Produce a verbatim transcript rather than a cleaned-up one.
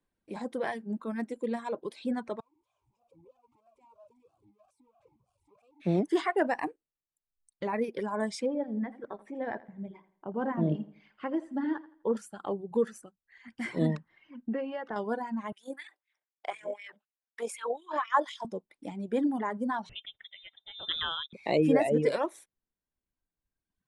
يحطوا بقى المكونات دي كلها على طحينه طبعا. مم. في حاجه بقى العري... العراشيه للناس الاصيله بقى بتعملها، عباره عن مم. ايه؟ حاجه اسمها قرصه او جرصه. مم. ديت عباره عن عجينه آه بيسووها على الحطب، يعني بيرموا العجينه على الحطب. في ايوه ناس ايوه. بتقرف